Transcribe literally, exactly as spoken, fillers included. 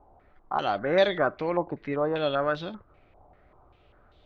A la verga, todo lo que tiró ahí a la lava esa.